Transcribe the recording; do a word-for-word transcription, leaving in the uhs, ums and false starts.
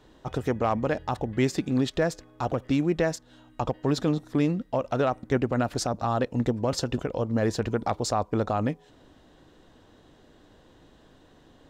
अक्षर के बराबर है। आपको बेसिक इंग्लिश टेस्ट, आपका टीवी टेस्ट, आपका पुलिस क्लीन, और अगर आपके डिपेंडेंट आपके साथ आ रहे हैं उनके बर्थ सर्टिफिकेट और मैरिज सर्टिफिकेट आपको साथ में लगाने